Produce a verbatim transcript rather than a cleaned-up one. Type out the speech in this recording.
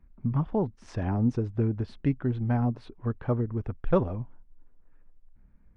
Muffled sounds as though the speakers' mouths were covered with a pillow.